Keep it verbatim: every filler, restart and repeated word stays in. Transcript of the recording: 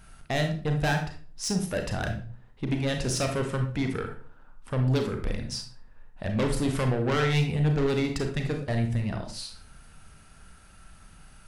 And, in fact, since that time, he began to suffer from fever, from liver pains, and mostly from a worrying inability to think of anything else.